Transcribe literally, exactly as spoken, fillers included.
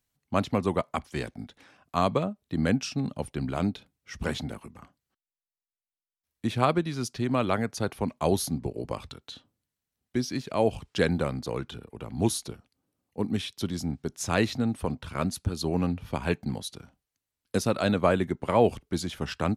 manchmal sogar abwertend, aber die Menschen auf dem Land sprechen darüber. Ich habe dieses Thema lange Zeit von außen beobachtet, bis ich auch gendern sollte oder musste und mich zu diesen Bezeichnen von Transpersonen verhalten musste. Es hat eine Weile gebraucht, bis ich verstanden